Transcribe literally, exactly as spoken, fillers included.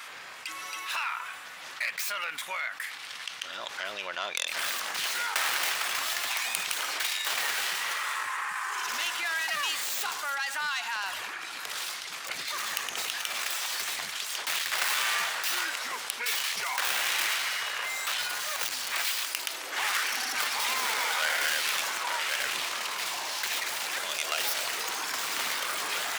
Ha! Excellent work. Well, apparently we're not getting it. Make your enemies suffer as I have. Here's your big job.